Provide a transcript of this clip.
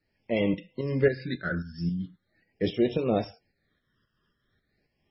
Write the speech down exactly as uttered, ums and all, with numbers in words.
and inversely as z is written as